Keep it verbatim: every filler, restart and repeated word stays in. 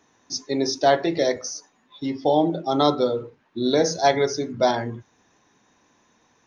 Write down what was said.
In Static-X, he formed another, less aggressive band.